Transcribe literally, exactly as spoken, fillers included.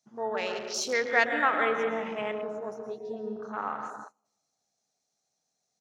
For wait, she regretted not raising her hand before speaking in class.